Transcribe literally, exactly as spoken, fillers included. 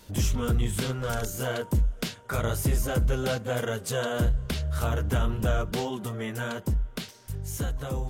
Dushman yuzin azzat, qara sezadilar daraja. Har damda bo'ldi menat. Satov